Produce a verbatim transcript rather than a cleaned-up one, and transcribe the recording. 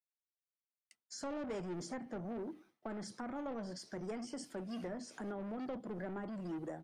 Sol haver-hi un cert tabú quan es parla de les experiències fallides en el món del programari lliure.